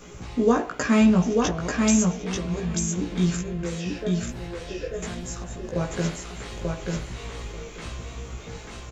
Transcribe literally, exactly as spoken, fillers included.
What kind of what job kind of job would be if if the size of a quarter quarter